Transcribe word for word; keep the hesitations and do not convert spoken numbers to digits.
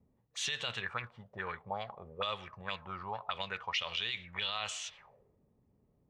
c'est un téléphone qui, théoriquement, va vous tenir deux jours avant d'être rechargé grâce